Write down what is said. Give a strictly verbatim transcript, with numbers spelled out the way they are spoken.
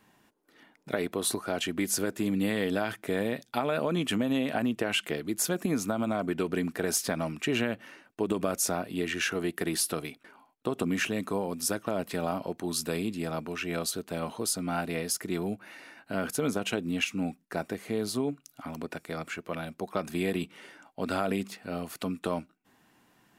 Drahí poslucháči, byť svätým nie je ľahké, ale o nič menej ani ťažké. Byť svätým znamená byť dobrým kresťanom, čiže podobať sa Ježišovi Kristovi. Toto myšlienko od zakladateľa Opus Dei, diela Božieho svätého Josemária Escrivu, chceme začať dnešnú katechézu, alebo také lepšie povedané poklad viery, odhaliť v tomto